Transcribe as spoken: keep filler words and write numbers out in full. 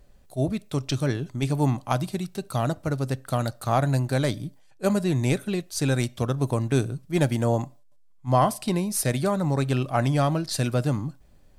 Covid தொற்றுகள் மிகவும் அதிகரித்து காணப்படுவதற்கான காரணங்களை எமது நேர்களில் சிலரை தொடர்பு கொண்டு வினவினோம். மாஸ்கினை சரியான முறையில் அணியாமல் செல்வதும்,